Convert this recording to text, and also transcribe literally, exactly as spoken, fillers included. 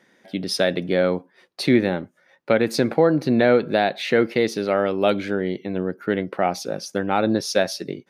you decide to go to them. But it's important to note that showcases are a luxury in the recruiting process. They're not a necessity.